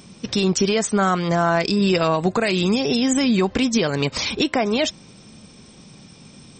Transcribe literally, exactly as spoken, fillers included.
Интересно и в Украине, и за ее пределами. И, конечно,